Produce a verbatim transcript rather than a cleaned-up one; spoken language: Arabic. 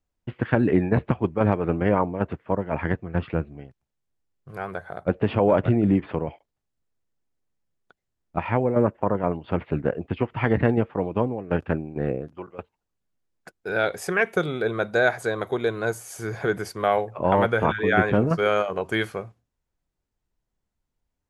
تخلي الناس تاخد بالها بدل ما هي عماله تتفرج على حاجات ملهاش لازمه يعني. عندك حق. انت عندك شوقتني ليه بصراحه. احاول انا اتفرج على المسلسل ده. انت شفت حاجه تانية في رمضان ولا كان آه، دول بس؟ آه، سمعت ال- المداح زي ما كل الناس بتسمعه، اه، حمادة بتاع هلال، كل يعني سنه. شخصية لطيفة.